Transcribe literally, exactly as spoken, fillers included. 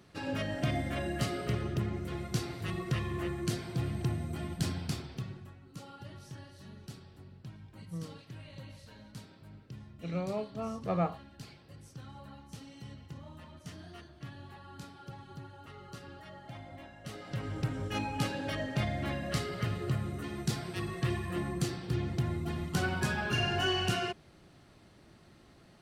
Prova, vabbè.